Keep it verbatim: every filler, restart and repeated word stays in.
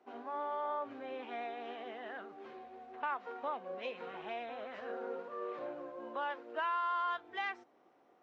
Mommy have, Papa may have, but God bless